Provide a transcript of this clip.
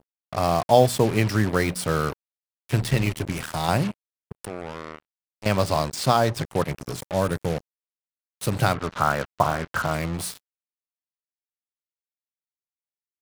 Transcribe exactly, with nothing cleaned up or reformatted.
Uh, also, injury rates are continue to be high for Amazon sites, according to this article, sometimes as high as five times.